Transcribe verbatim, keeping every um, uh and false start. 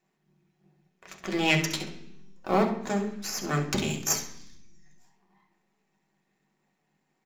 в клетке. окко смотреть.